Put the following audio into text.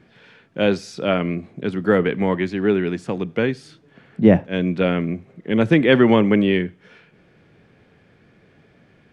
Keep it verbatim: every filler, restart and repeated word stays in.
as um, as we grow a bit more, gives you a really, really solid base. Yeah. And um, and I think everyone, when you